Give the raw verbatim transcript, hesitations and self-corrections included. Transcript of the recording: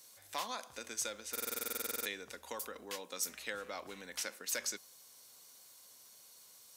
thought that this episode would say that the corporate world doesn't care about women except for sex